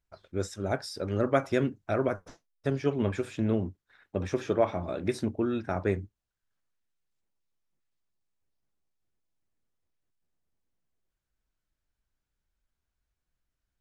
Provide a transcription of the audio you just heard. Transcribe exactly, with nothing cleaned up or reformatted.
بس بالعكس، انا الاربع ايام اربع ايام شغل ما بشوفش النوم، ما بشوفش الراحه، جسمي كله تعبان.